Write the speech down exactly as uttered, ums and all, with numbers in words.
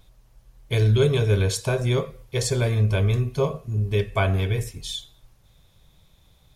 El dueño del estadio es el Ayuntamiento de Panevėžys.